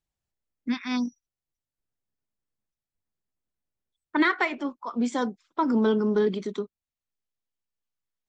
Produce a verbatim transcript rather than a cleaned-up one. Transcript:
Mm-mm. Kenapa itu kok bisa apa gembel-gembel gitu tuh?